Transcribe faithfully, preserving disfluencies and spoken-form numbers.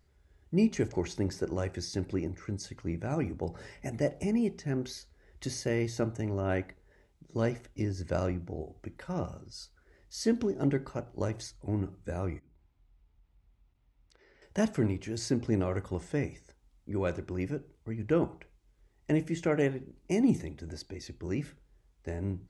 Nietzsche, of course, thinks that life is simply intrinsically valuable, and that any attempts to say something like, life is valuable because, simply undercut life's own value. That, for Nietzsche, is simply an article of faith. You either believe it or you don't. And if you start adding anything to this basic belief, then